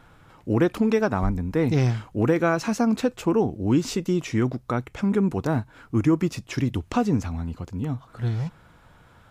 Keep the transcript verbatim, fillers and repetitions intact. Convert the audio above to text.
올해 통계가 나왔는데 예. 올해가 사상 최초로 오이시디 주요 국가 평균보다 의료비 지출이 높아진 상황이거든요. 그래요?